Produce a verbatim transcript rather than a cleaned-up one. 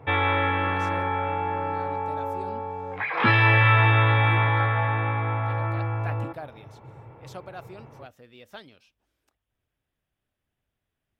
Esa operación fue hace diez años.